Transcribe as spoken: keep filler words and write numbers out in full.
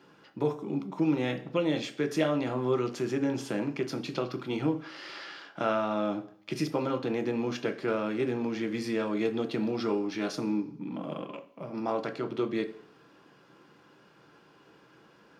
Boh ku mne úplne špeciálne hovoril cez jeden sen, keď som čítal tú knihu. Keď si spomenul ten jeden muž, tak jeden muž je vízia o jednote mužov, že ja som mal také obdobie